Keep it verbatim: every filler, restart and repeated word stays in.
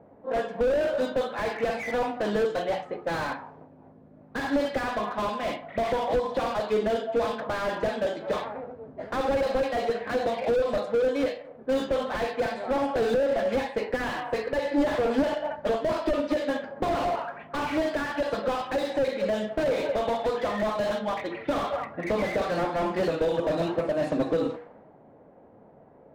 Rồi bữa cứ tương ai tiếng trong từ lư và đẹp xịt cả ăn lên ca bằng khóm này bằng bông ôn trong ở kia nơi choang ba dân nơi thì chọn ao quay ở đây là những ai bằng ôn mà vừa liệt cứ tương ai tiếng trong từ lư và đẹp xịt cả thì đây nhạc rồi lết rồi bóp chân chết nâng bó ăn lên ca kia tổng cộng ấy xây thì nâng tê bằng bông ôn trong ngoan là nâng ngoan thì chọn tôi mà chọn là nó không kia là bông và nâng có thể này sẽ mà cưng